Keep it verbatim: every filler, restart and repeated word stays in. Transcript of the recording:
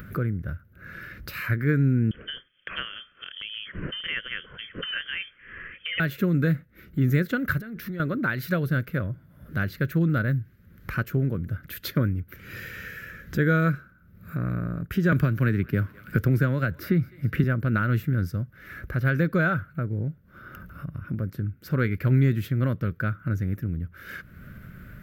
거리입니다. 작은 날씨 좋은데 인생에서 저는 가장 중요한 건 날씨라고 생각해요. 날씨가 좋은 날엔 다 좋은 겁니다. 주채원님, 제가 어, 피자 한 판 보내드릴게요. 그 동생하고 같이 피자 한 판 나누시면서 다 잘 될 거야 라고 어, 한 번쯤 서로에게 격려해 주시는 건 어떨까 하는 생각이 드는군요.